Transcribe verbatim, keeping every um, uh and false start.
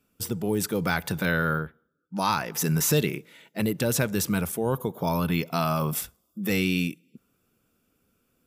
the boys go back to their lives in the city. And it does have this metaphorical quality of they